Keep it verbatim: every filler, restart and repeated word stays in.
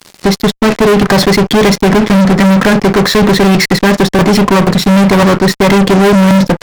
sest just Balti riigid kasvasid kiiresti ja kõhklemata demokraatlikuks õigusriigiks, kes väärtustavad isikuvabadusi, meediavabadust ja riigi võimu ennustab